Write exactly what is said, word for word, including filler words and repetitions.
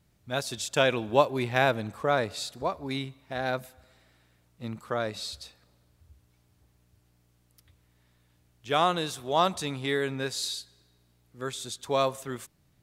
Message titled, What We Have in Christ. What We Have in Christ. John is wanting here in this verses twelve through